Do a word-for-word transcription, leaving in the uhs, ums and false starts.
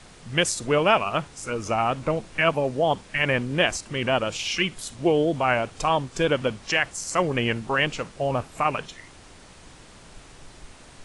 Miss Willella, says I, don't ever want any nest made out of sheep's wool by a tomtit of the Jacksonian branch of ornithology.